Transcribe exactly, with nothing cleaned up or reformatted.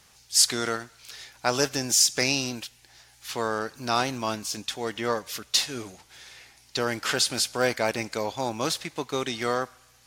scooter. I lived in Spain for nine months and toured Europe for two. During Christmas break, I didn't go home. Most people go to Europe